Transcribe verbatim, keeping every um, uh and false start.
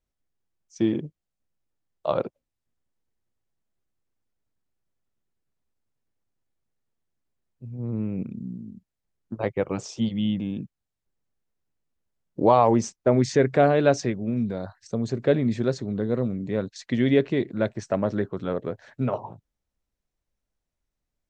Sí, a ver. mm, la guerra civil. Wow, está muy cerca de la segunda. Está muy cerca del inicio de la Segunda Guerra Mundial. Así que yo diría que la que está más lejos, la verdad. No.